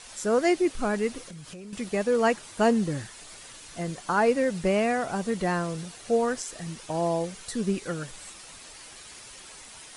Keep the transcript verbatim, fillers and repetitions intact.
So they departed and came together like thunder, and either bare other down, horse and all, to the earth.